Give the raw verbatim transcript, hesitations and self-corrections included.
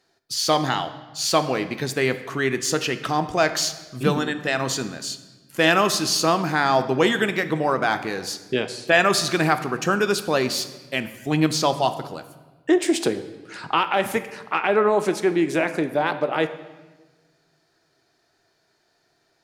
somehow, some way, because they have created such a complex villain mm. in Thanos in this. Thanos is somehow, the way you're going to get Gamora back is, yes. Thanos is going to have to return to this place and fling himself off the cliff. Interesting. I, I think, I don't know if it's going to be exactly that, but I